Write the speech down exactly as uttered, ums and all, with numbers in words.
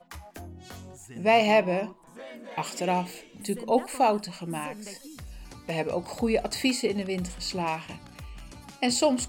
Wij hebben achteraf natuurlijk ook fouten gemaakt. We hebben ook goede adviezen in de wind geslagen. En soms